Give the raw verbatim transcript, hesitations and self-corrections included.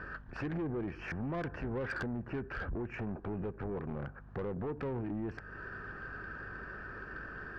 Сергей Борисович, в марте ваш комитет очень плодотворно поработал. Есть